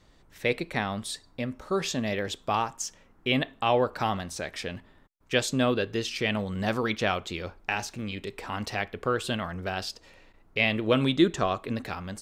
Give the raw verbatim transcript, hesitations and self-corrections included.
fake accounts, impersonators, bots in our comment section. Just know that this channel will never reach out to you asking you to contact a person or invest. And when we do talk in the comments,